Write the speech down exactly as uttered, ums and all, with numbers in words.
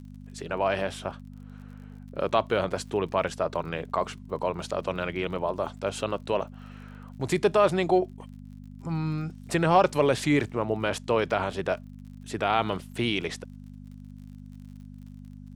siinä vaiheessa. Tappiohan tästä tuli parista tonnia, kaksisataa kolmesataa tonnia ainakin ilmivaltaa, taisi sanoa tuolla. Mutta sitten taas niinku, mm, sinne Hartwallille siirtymä mun mielestä toi tähän sitä, sitä M M-fiilistä.